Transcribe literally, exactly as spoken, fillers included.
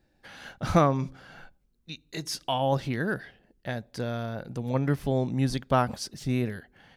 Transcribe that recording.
Um, it's all here at uh, the wonderful Music Box Theater.